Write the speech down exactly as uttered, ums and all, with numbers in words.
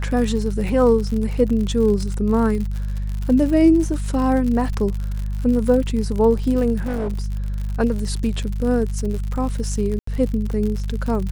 treasures of the hills and the hidden jewels of the mine, and the veins of fire and metal, and the virtues of all healing herbs, and of the speech of birds, and of prophecy, and of hidden things to come.